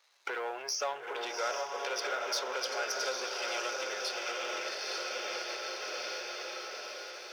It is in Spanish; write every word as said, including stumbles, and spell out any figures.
Pero aún estaban por llegar otras grandes obras maestras del genio londinense.